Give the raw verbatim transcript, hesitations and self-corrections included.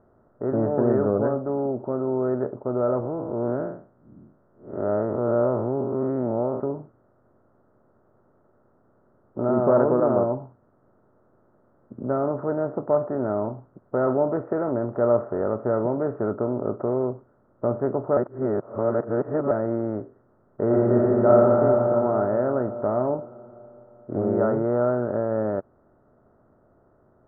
Ele Sim, morreu né? quando, quando, ele, quando ela voltou, né? Aí ela voltou em moto. Não, não, não. Não, não foi nessa parte não. Foi alguma besteira mesmo que ela fez. Ela fez alguma besteira. Eu tô. Eu tô não sei qual foi a que eu falei aí ele dá atenção a ela e tal. E aí ela. É,